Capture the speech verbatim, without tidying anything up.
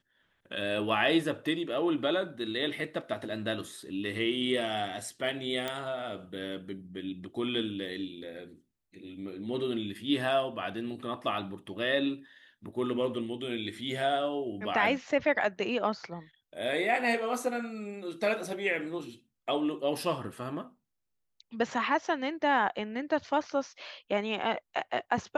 آه، وعايز ابتدي باول بلد اللي هي الحته بتاعت الاندلس اللي هي اسبانيا، ب... ب... ب... بكل ال... ال- المدن اللي فيها، وبعدين ممكن اطلع على البرتغال بكل برضه المدن اللي فيها، انت عايز وبعد تسافر قد ايه اصلا؟ آه، يعني هيبقى مثلا ثلاث اسابيع من او او شهر، فاهمه؟ بس حاسه ان انت ان انت تفصص يعني أ- أ-